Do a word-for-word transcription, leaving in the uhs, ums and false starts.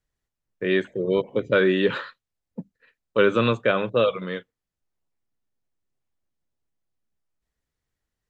Sí, estuvo pesadillo. Por eso nos quedamos a dormir.